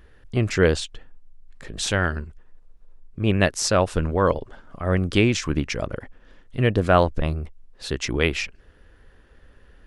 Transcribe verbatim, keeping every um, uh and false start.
interest, concern mean that self and world are engaged with each other in a developing situation.